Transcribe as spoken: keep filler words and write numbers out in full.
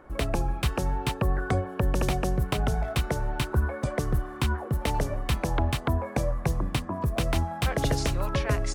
Purchase your tracks